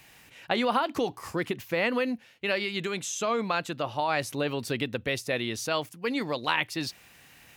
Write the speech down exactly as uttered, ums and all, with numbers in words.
Are you a hardcore cricket fan when, you know, you're doing so much at the highest level to get the best out of yourself? When you relax, is